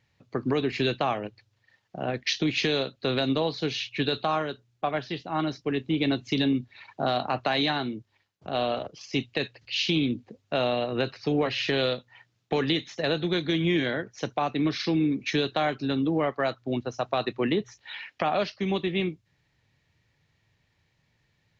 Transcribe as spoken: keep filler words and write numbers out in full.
për të mbrojtur qytetarët. Kështu që të vendosësh qytetarët pavarësisht anës politike në të cilën ata janë si tetë këshind dhe të thuash që policët, edhe duke gënjur se pati më shumë qytetarë të lënduar për atë punë se sa pati policë, pra është ky motivim